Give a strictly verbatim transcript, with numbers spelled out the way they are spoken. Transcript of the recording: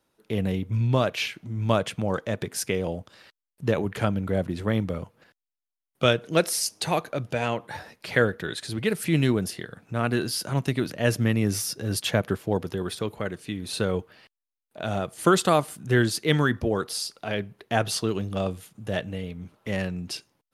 in a much, much more epic scale that would come in Gravity's Rainbow. But let's talk about characters, because we get a few new ones here. Not as I don't think it was as many as as Chapter Four, but there were still quite a few. So uh, first off, there's Emery Bortz. I absolutely love that name, and